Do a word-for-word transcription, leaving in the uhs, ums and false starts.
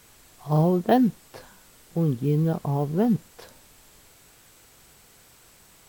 Avvent, ungene, avvent.